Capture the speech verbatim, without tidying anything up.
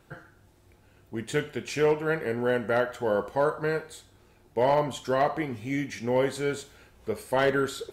We took the children and ran back to our apartments. Bombs dropping, huge noises. The fighters